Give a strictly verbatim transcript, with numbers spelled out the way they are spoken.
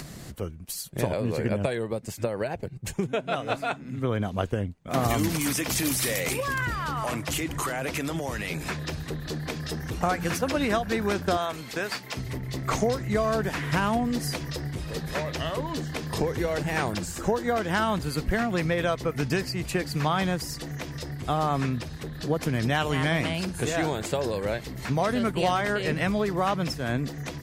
So, yeah, I, was like, I thought you were about to start rapping. No, that's really not my thing. Um, New Music Tuesday wow. on Kid Craddock in the Morning. All right, can somebody help me with um, this? Courtyard Hounds? Hounds? Courtyard Hounds. Courtyard Hounds is apparently made up of the Dixie Chicks minus, um, what's her name? Natalie Maines. Because yeah. she went solo, right? Marty McGuire and Emily Robinson.